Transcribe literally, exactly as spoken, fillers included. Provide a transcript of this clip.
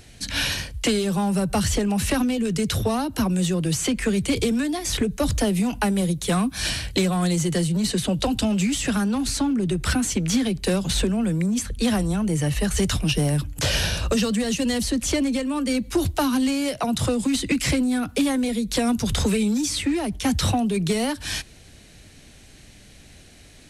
Téhéran va partiellement fermer le détroit par mesure de sécurité et menace le porte-avions américain. L'Iran et les États-Unis se sont entendus sur un ensemble de principes directeurs selon le ministre iranien des Affaires étrangères. Aujourd'hui à Genève se tiennent également des pourparlers entre Russes, Ukrainiens et Américains pour trouver une issue à quatre ans de guerre.